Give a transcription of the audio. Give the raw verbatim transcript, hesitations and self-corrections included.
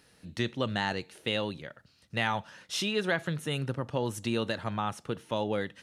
diplomatic failure. Now, she is referencing the proposed deal that Hamas put forward